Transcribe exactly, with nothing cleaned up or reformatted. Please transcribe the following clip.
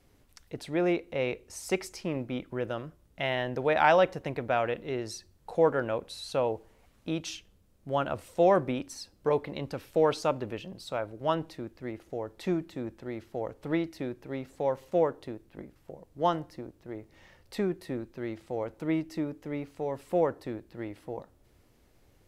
It's really a sixteen beat rhythm, and the way I like to think about it is quarter notes. So each one of four beats broken into four subdivisions. So I have one, two, three, four, two, two, three, four, three, two, three, four, four, two, three, four, one, two, three, two, two, three, four, three, two, three, four, four, two, three, four.